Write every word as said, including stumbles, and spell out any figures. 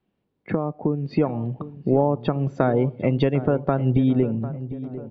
Chua Koon Siong, Wong Chong Sai and Jennifer Tan Bee Leng